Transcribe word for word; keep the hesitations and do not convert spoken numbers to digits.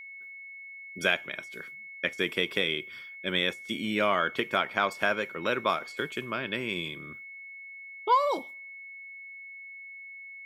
Zachmaster, X A K K M A S T E R, TikTok, House Havoc, or Letterboxd. Search in my name. Oh!